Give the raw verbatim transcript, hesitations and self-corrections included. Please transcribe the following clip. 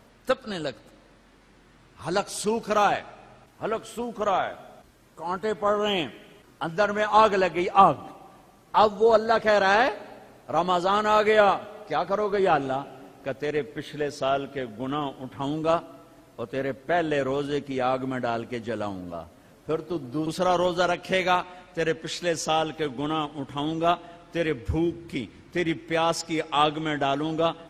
तपने लगता। हलक सूख रहा है, हलक सूख रहा है, कांटे पड़ रहे हैं, अंदर में आग लग गई, आग। अब वो अल्लाह कह रहा है रमजान आ गया, क्या करोगे या अल्लाह? का तेरे पिछले साल के गुनाह उठाऊंगा और तेरे पहले रोजे की आग में डाल के जलाऊंगा। फिर तू दूसरा रोजा रखेगा, तेरे पिछले साल के गुनाह उठाऊंगा, तेरे भूख की, तेरी प्यास की आग में डालूंगा,